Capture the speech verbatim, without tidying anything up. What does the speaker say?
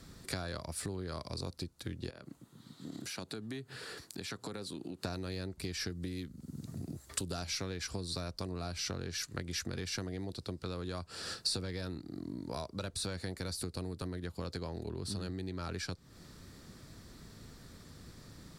dinamikája, a flowja, az attitűdje, stb. És akkor ez utána ilyen későbbi tudással és hozzátanulással és megismeréssel, meg én mondhatom például, hogy a szövegen, a rap szövegen keresztül tanultam meg gyakorlatilag angolul, szóval mm. minimálisat